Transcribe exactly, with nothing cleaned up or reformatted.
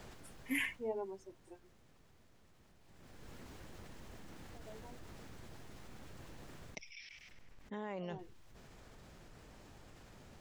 Ya no más otra. Ay, no.